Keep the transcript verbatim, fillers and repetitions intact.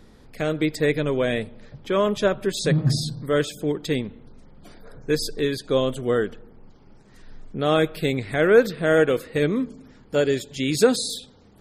can be taken away. John chapter six, verse fourteen. This is God's word. Now King Herod heard of him, that is Jesus,